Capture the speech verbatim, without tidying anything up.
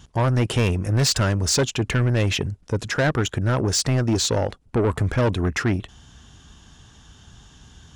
On they came, and this time with such determination that the trappers could not withstand the assault, but were compelled to retreat.